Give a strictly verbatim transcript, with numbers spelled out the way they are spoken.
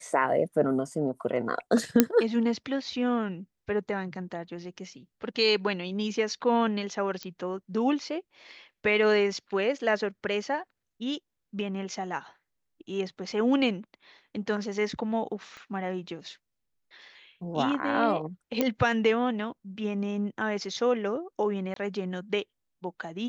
sabe, pero no se me ocurre nada. Es una explosión, pero te va a encantar, yo sé que sí. Porque, bueno, inicias con el saborcito dulce, pero después la sorpresa y viene el salado. Y después se unen. Entonces es como, uff, maravilloso. Y de Wow. el pan de bono vienen a veces solo o viene relleno de bocadillo